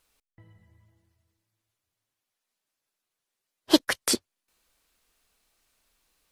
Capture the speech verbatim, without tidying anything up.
へくち。